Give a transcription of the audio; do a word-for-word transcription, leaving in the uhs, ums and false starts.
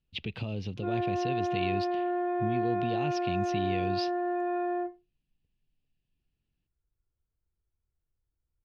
because of the Wi-Fi service they use, we will be asking C E Os